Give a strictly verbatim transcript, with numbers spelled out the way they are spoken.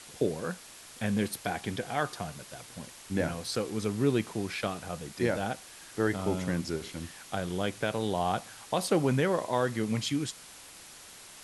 four, and it's back into our time at that point. Yeah. You know, so it was a really cool shot how they did yeah. that. Very cool um, transition. I like that a lot. Also, when they were arguing, when she was